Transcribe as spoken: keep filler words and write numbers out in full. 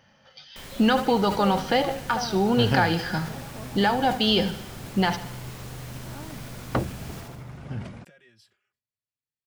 No pudo conocer a su única hija, Laura Pía, nacida